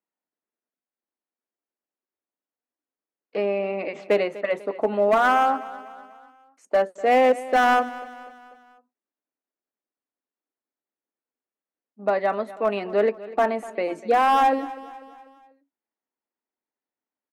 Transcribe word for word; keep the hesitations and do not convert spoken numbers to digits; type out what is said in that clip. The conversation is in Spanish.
Eh, espere, espere, ¿esto cómo va? Esta es esta. Vayamos poniendo el pan especial.